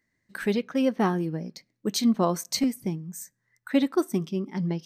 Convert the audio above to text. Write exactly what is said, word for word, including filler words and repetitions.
Critically evaluate, which involves two things: critical thinking and making